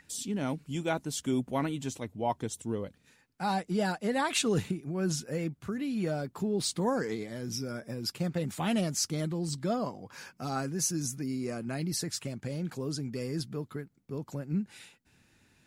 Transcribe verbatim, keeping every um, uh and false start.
you know, you got the scoop. Why don't you just like walk us through it? Uh, yeah, it actually was a pretty uh, cool story as uh, as campaign finance scandals go. Uh, this is the uh, ninety-six campaign, closing days. Bill Bill Clinton